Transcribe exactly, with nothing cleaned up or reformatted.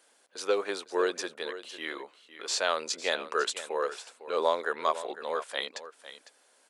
As though his words had been a cue, the sounds again burst forth, no longer muffled nor faint.